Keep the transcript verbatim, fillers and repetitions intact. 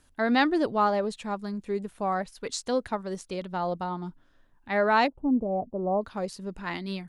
I remember that while I was travelling through the forests which still cover the state of Alabama, I arrived one day at the log house of a pioneer.